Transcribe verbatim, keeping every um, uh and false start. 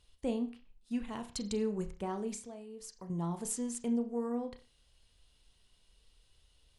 think you have to do with galley slaves or novices in the world?